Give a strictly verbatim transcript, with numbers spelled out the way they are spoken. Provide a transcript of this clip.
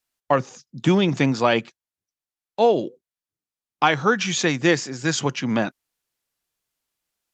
are th- doing things like, oh, I heard you say this. Is this what you meant?